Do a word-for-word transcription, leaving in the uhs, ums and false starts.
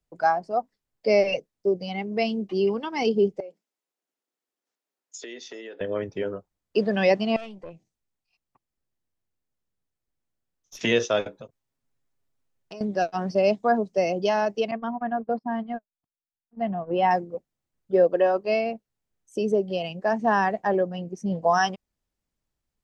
tu caso, que tú tienes veintiuno, me dijiste, Sí, sí, yo tengo veintiuno. y tu novia tiene veinte. Sí, exacto. Entonces, pues ustedes ya tienen más o menos dos años de noviazgo. Yo creo que si se quieren casar a los veinticinco años,